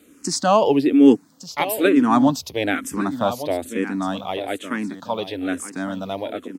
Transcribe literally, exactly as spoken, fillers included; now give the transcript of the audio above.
to start, or was it more? Absolutely no. I wanted to be an actor when I first started, and I, I, I trained at college in Leicester, and then I went. I got